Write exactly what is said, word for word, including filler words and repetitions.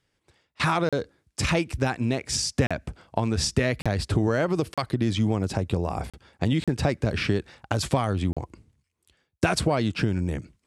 how to take that next step on the staircase to wherever the fuck it is you want to take your life. And you can take that shit as far as you want. That's why you're tuning in.